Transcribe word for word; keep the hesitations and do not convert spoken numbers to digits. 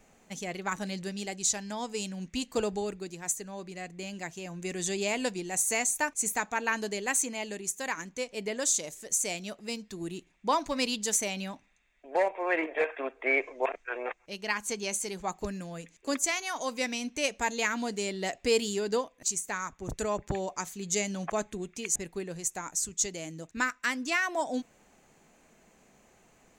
che è arrivato nel duemiladiciannove in un piccolo borgo di Castelnuovo Birardenga che è un vero gioiello, Villa Sesta. Si sta parlando dell'Asinello Ristorante e dello chef Senio Venturi. Buon pomeriggio Senio. Buon pomeriggio a tutti, buongiorno. E grazie di essere qua con noi. Con Senio ovviamente parliamo del periodo, ci sta purtroppo affliggendo un po' a tutti per quello che sta succedendo, ma andiamo un